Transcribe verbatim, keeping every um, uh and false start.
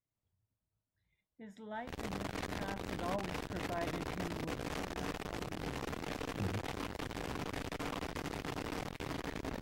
His life in Mister Kraft had always provided him with